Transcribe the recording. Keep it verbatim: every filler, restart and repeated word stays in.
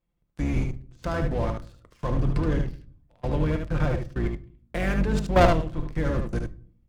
the sidewalks from the bridge all the way up to High Street, and as well took care of the